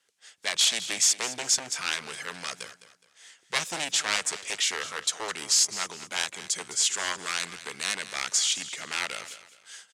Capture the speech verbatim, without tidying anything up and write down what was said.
that she'd be spending some time with her mother. Bethany tried to picture her tortie snuggled back into the straw-lined banana box she'd come out of.